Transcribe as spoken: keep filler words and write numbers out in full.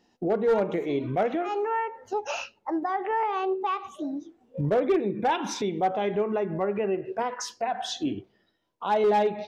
What do you want to eat? Burger? I want a burger and Pepsi. Burger and Pepsi, but I don't like burger and Pax Pepsi. I like